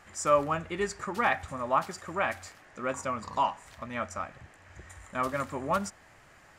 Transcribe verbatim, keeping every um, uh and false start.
So when it is correct, when the lock is correct, the redstone is off on the outside. Now we're going to put one